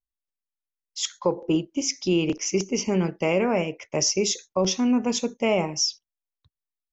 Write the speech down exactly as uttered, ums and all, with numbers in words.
σκοπή της κήρυξης της ανωτέρω έκτασης ως αναδασωτέας